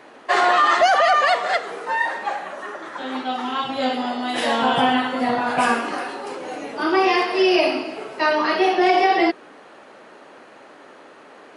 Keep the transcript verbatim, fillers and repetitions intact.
Saya minta maaf ya Mama ya. Apa anak tidak apa-apa. Mama yakin kalau Adek belajar dengan